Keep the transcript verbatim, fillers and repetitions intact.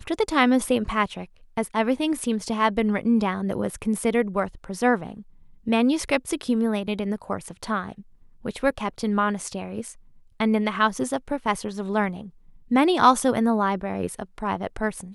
After the time of Saint Patrick, as everything seems to have been written down that was considered worth preserving, manuscripts accumulated in the course of time, which were kept in monasteries and in the houses of professors of learning, many also in the libraries of private persons.